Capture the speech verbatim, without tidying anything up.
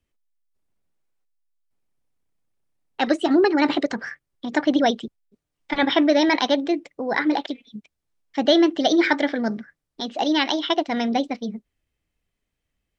آه، بصي عموما وانا بحب الطبخ، يعني الطبخ دي هوايتي. فانا بحب دايما اجدد واعمل اكل جديد، فدايما تلاقيني حاضره في المطبخ. يعني تساليني عن اي حاجه تمام دايسه فيها.